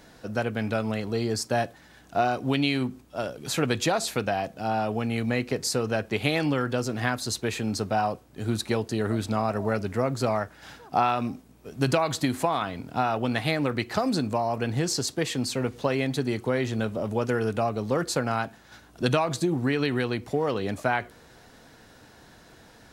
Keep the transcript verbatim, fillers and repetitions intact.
that have been done lately is that uh, when you uh, sort of adjust for that, uh, when you make it so that the handler doesn't have suspicions about who's guilty or who's not or where the drugs are, um, the dogs do fine. Uh, when the handler becomes involved and his suspicions sort of play into the equation of, of whether the dog alerts or not, the dogs do really, really poorly. In fact,